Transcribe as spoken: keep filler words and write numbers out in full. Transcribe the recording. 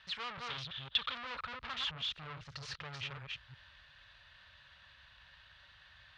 His Ramses took a more compassionate view of the disclosure.